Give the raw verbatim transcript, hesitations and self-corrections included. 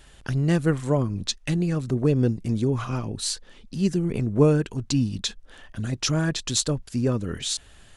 I never wronged any of the women in your house, either in word or deed, and I tried to stop the others.